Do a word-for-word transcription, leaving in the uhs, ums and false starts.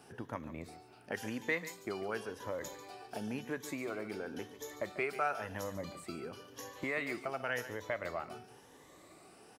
to companies. At VPay, your voice is heard. I meet with C E O regularly. At PayPal, I never met the C E O. Here you collaborate with everyone.